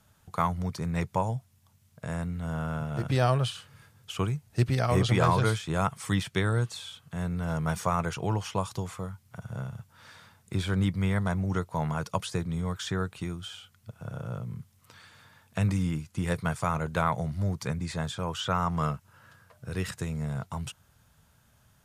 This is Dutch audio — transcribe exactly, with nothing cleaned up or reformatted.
elkaar ontmoet in Nepal. En, uh, hippie-ouders? Sorry? Hippie-ouders. Hippie-ouders, ja. Free spirits. En uh, mijn vader is oorlogsslachtoffer. Uh, is er niet meer. Mijn moeder kwam uit upstate New York, Syracuse. Um, en die, die heeft mijn vader daar ontmoet. En die zijn zo samen richting uh, Amsterdam.